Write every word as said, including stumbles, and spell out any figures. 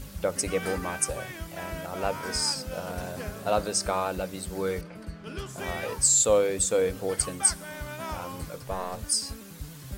Doctor Gabor Mate, and I love this. Uh, I love this guy. I love his work. Uh, it's so so important um, about